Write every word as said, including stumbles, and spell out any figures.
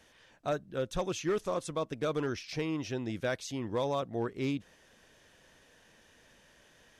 Uh, uh, tell us your thoughts about the governor's change in the vaccine rollout, more aid.